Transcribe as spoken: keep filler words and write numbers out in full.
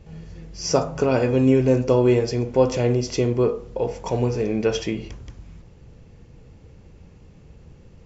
Sakra Avenue Lentor Way and Singapore Chinese Chamber of Commerce and Industry